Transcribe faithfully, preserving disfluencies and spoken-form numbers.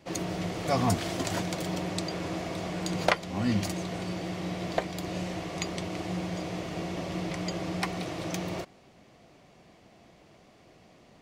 Tamam. Ay.